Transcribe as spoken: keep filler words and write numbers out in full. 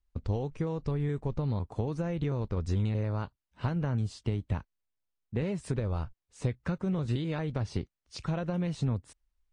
東京ということも好材料と陣営は判断していた。レースでは、せっかくの ジーアイ 馬し、力試しのつ